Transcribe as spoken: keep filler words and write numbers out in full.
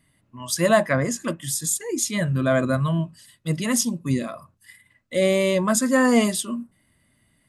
No sé la cabeza lo que usted está diciendo, la verdad no me tiene sin cuidado. Eh, más allá de eso.